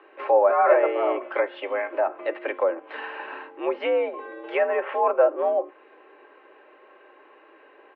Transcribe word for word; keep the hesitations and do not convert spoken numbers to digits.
и красивая. Да, это прикольно. Музей Генри Форда, ну...